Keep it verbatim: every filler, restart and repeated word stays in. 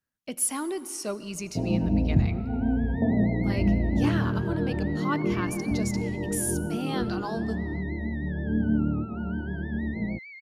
It sounded so easy to me in the beginning. Like, yeah, I want to make a podcast and just expand on all the